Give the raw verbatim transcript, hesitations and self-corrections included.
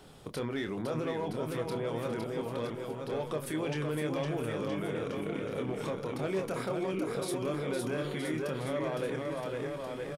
وتمرير. وماذا لو أوقف نتنياهو هذه الخطة ووقف في وجه من يدعمون هذا المخطط؟ هل يتحول الصدام إلى داخلي تنهار عليه؟